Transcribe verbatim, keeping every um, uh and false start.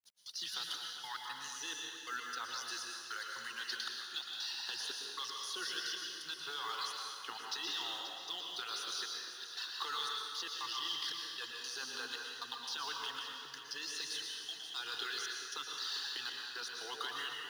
sportif à tout organisé pour le service des élèves de la communauté de communes. Elle se développe ce jeudi dix-neuf heures à la station T en danse de la société. Colosse Pied d'Argile, créé il y a une dizaine d'années, un ancien rugbyman débuté sexuellement à l'adolescence, une application reconnue